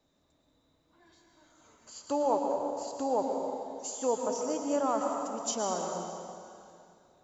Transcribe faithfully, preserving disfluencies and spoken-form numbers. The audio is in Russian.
стоп стоп все последний раз отвечаю